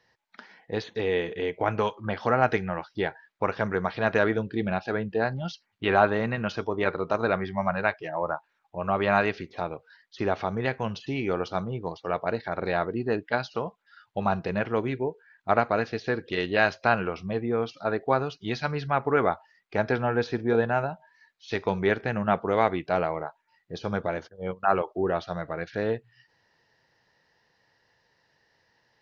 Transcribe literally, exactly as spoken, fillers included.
Es eh, eh, cuando mejora la tecnología. Por ejemplo, imagínate, ha habido un crimen hace veinte años y el A D N no se podía tratar de la misma manera que ahora, o no había nadie fichado. Si la familia consigue, o los amigos, o la pareja, reabrir el caso o mantenerlo vivo, ahora parece ser que ya están los medios adecuados y esa misma prueba que antes no les sirvió de nada, se convierte en una prueba vital ahora. Eso me parece una locura, o sea, me parece